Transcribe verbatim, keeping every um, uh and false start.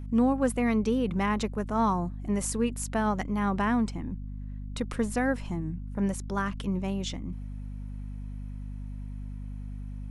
Nor was there indeed magic withal in the sweet spell that now bound him, to preserve him from this black invasion.